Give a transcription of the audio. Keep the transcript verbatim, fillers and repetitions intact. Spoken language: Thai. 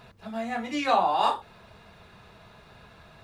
ทำไมอ่ะไม่ดีหรอ